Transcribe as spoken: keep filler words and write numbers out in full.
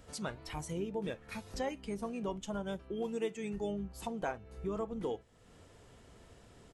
하지만 자세히 보면 각자의 개성이 넘쳐나는 오늘의 주인공 성단, 여러분도